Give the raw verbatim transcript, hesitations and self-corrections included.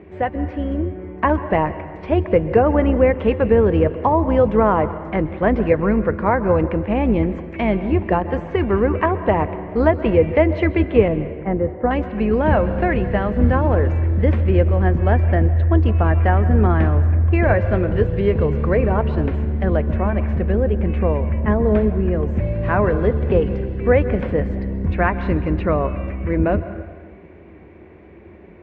seventeen. Outback. Take the go-anywhere capability of all-wheel drive and plenty of room for cargo and companions, and you've got the Subaru Outback. Let the adventure begin, and is priced below thirty thousand dollars. This vehicle has less than twenty-five thousand miles. Here are some of this vehicle's great options: electronic stability control, alloy wheels, power lift gate, brake assist, traction control, remote